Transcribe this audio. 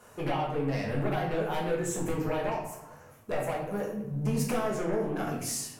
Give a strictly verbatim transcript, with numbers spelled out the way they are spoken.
a godly man. And what I, know, I noticed some things right off. That's like, these guys are all nice.